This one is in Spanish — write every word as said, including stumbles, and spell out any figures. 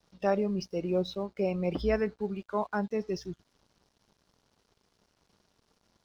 comentario misterioso que emergía del público antes de su